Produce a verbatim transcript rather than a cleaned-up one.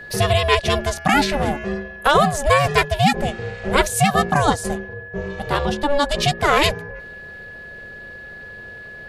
Все время о чем-то спрашиваю, а он знает ответы на все вопросы, потому что много читает.